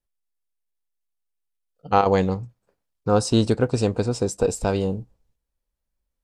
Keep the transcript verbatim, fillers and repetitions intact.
Ah, bueno. No, sí, yo creo que cien pesos está, está bien.